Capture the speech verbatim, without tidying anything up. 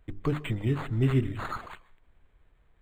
et Postumius Mevillus.